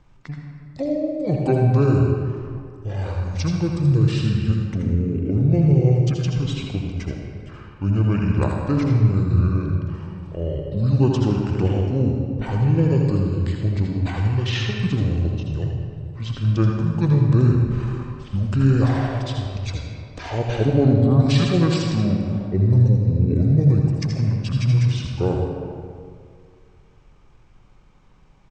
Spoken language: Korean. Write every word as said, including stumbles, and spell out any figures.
또 아까운데 와 요즘 같은 날씨에 이게 또 얼마나 찝찝했을까 그쵸? 왜냐면 이 라떼 종류에는 어, 우유가 들어있기도 하고 바닐라 라떼는 기본적으로 바닐라 시럽이 들어가거든요. 그래서 굉장히 끈끈한데 요게 아 참 그쵸? 다 바로바로 물로 씻어낼 수도 없는 거고 얼마나 이거 조금 찜찜하셨을까?